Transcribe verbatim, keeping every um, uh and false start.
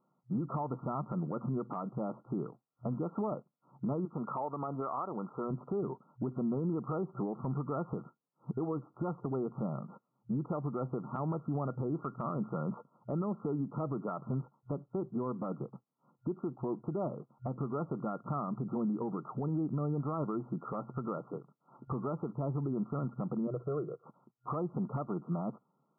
You call the shots on what's in your podcast, too. And guess what? Now you can call them on your auto insurance, too, with the Name Your Price tool from Progressive. It works just the way it sounds. You tell Progressive how much you want to pay for car insurance, and they'll show you coverage options that fit your budget. Get your quote today at Progressive dot com to join the over twenty-eight million drivers who trust Progressive. Progressive Casualty Insurance Company and Affiliates. Price and coverage match